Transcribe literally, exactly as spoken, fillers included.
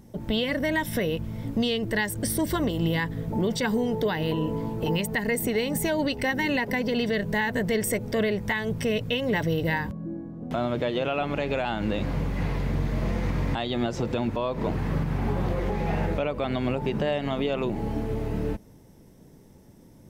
pierde la fe mientras su familia lucha junto a él en esta residencia ubicada en la calle Libertad del sector El Tanque en La Vega. Cuando me cayó el alambre grande, ahí yo me asusté un poco, pero cuando me lo quité no había luz.